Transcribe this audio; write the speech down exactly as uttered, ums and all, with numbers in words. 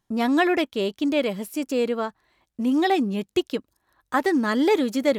ഞങ്ങളുടെ കേക്കിൻറെ രഹസ്യ ചേരുവ നിങ്ങളെ ഞെട്ടിക്കും, അത് നല്ല രുചി തരും.